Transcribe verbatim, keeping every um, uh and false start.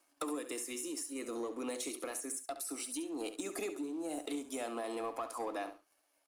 В этой связи следовало бы начать процесс обсуждения и укрепления регионального подхода.